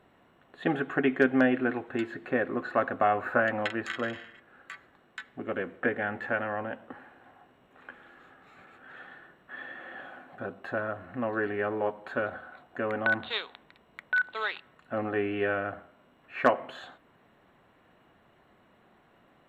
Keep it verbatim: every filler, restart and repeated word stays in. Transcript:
Seems a pretty good made little piece of kit. Looks like a Baofeng, obviously. We've got a big antenna on it, but uh, not really a lot uh, going on. Two, three. Only uh, shops.